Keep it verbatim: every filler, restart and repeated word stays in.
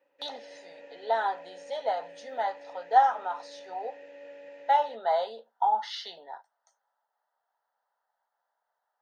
Il fut l'un des élèves du maître d'arts martiaux Pei Mei en Chine.